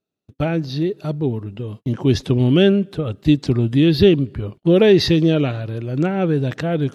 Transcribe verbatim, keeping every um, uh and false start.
Paggi a bordo. In questo momento, a titolo di esempio, vorrei segnalare la nave da carico